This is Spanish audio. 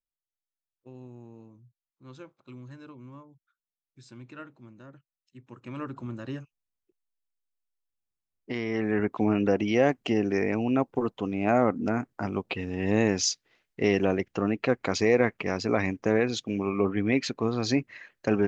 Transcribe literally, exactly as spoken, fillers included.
o no sé, algún género nuevo que usted me quiera recomendar y por qué me lo recomendaría. Eh, le recomendaría que le dé una oportunidad, ¿verdad? A lo que es eh, la electrónica casera que hace la gente a veces, como los remixes o cosas así. Tal vez